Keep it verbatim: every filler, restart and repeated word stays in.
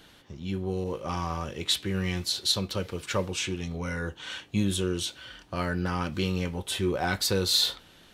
you will uh, experience some type of troubleshooting where users are not being able to access